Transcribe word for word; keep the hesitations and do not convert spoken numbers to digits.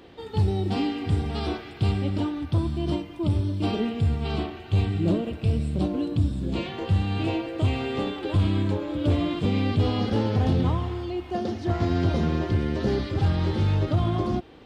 e tra un poker e qualche drink l'orchestra blues intonano l'ultimo refrain. Little Joe